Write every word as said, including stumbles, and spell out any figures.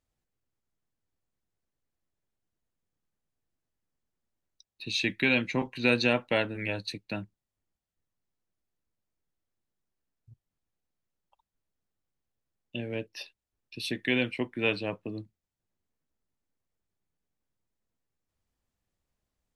Teşekkür ederim. Çok güzel cevap verdin gerçekten. Evet. Teşekkür ederim. Çok güzel cevapladın.